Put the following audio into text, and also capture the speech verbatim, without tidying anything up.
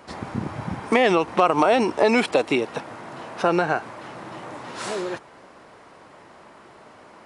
Mä en ollut varma, en, en yhtään tiedä. Saa nähdä.